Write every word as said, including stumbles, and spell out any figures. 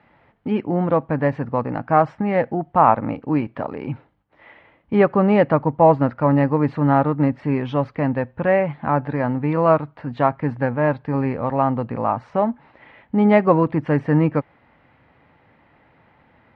i umro pedeset godina kasnije u Parmi u Italiji. Iako nije tako poznat kao njegovi sunarodnici Josquin des Prez, Adrian Villard, Jacques Devert ili Orlando di Lasso, ni njegov uticaj se nikako